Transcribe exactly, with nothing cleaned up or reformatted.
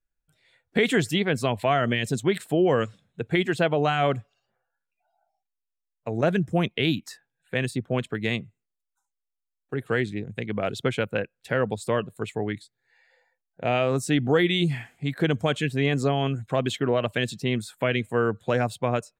Patriots defense is on fire, man. Since week four, the Patriots have allowed eleven point eight fantasy points per game. Pretty crazy to even think about it, especially after that terrible start the first four weeks. Uh, let's see. Brady, he couldn't punch into the end zone. Probably screwed a lot of fantasy teams fighting for playoff spots.